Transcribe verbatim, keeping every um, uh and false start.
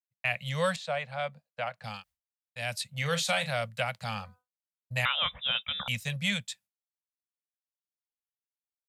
at your site hub dot com. That's your site hub dot com. Now, Ethan Butte.